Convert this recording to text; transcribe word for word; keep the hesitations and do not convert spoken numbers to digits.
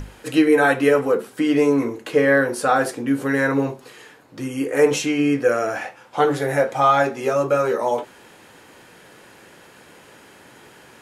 To give you an idea of what feeding and care and size can do for an animal, the Enchi, the one hundred percent het pied, the yellow belly are all